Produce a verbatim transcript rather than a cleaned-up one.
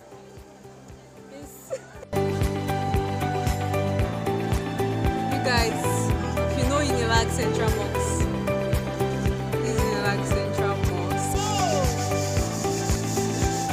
Peace. You guys, if you know Unilag Central Mosque, this is Unilag Central Mosque.